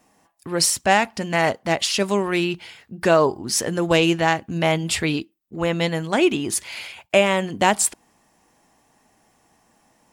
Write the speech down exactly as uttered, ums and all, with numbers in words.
respect and that, that chivalry goes and the way that men treat women and ladies. And that's